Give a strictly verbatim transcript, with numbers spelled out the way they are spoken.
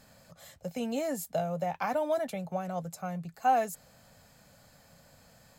The thing is, though, that I don't want to drink wine all the time because